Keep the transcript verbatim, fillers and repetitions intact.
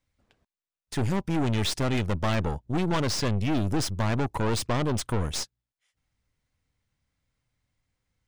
To help you in your study of the Bible, we want to send you this Bible correspondence course.